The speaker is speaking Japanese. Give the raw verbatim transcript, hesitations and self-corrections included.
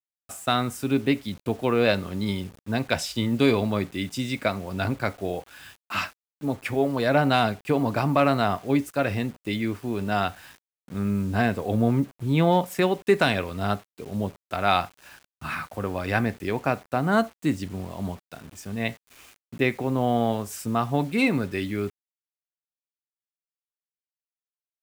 発散するべきところやのに、なんかしんどい思いっていちじかんをなんかこう、あ、もう今日もやらな、今日も頑張らな、追いつかれへんっていう風な、うん、なんやと重みを背負ってたんやろうなって思ったら、あ、これはやめてよかったなって自分は思ったんですよね。で、このスマホゲームで言う